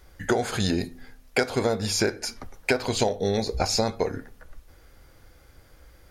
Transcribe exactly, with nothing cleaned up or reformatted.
Rue Camphrier, quatre-vingt-dix-sept, quatre cent onze à Saint-Paul